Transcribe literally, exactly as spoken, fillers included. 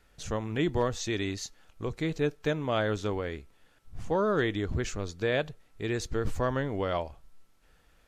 from neighbor cities located ten miles away. For a radio which was dead, it is performing well.